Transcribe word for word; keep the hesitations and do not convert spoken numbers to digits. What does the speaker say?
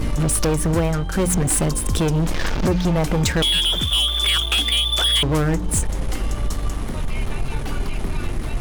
He stays away on Christmas, says the kitty, looking up into her words.